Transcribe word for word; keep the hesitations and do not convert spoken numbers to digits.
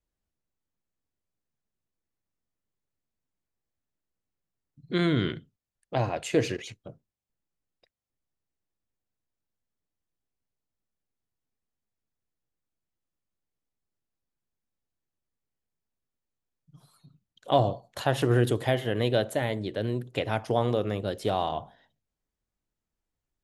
嗯，啊，确实是。哦，他是不是就开始那个在你的给他装的那个叫